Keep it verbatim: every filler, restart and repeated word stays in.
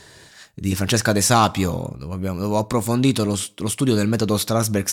di Francesca De Sapio, dove, abbiamo, dove ho approfondito lo, lo studio del metodo Strasberg